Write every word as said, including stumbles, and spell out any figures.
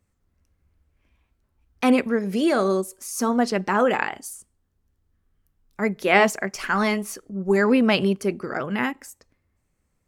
And it reveals so much about us. Our gifts, our talents, where we might need to grow next.